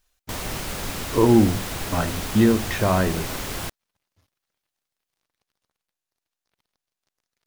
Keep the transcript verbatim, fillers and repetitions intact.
Oh, my dear child!